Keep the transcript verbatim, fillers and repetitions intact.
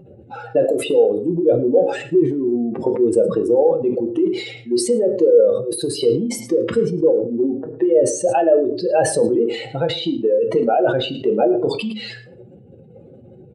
la confiance du gouvernement. Et je vous propose à présent d'écouter le sénateur socialiste, président du groupe P S à la Haute Assemblée, Rachid Temal, Rachid Temal, pour qui